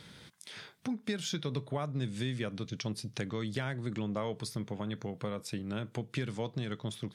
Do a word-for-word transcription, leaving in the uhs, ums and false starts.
Punkt pierwszy to dokładny wywiad dotyczący tego, jak wyglądało postępowanie pooperacyjne po pierwotnej rekonstrukcji